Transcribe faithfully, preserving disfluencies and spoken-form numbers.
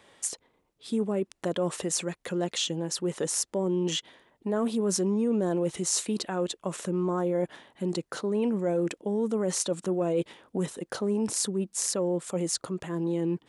He wiped that off his recollection as with a sponge. Now he was a new man with his feet out of the mire and a clean road all the rest of the way, with a clean, sweet soul for his companion.